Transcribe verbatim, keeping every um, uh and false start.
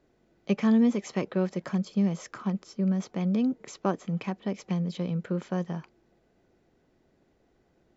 economists expect growth to continue as consumer spending exports and capital expenditure improve further